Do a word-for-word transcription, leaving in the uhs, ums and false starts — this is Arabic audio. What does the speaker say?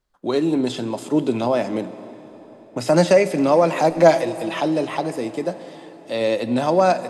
وايه اللي مش المفروض ان هو يعمله. بس انا شايف ان هو الحاجه ال- الحل لحاجه زي كده، آه، ان هو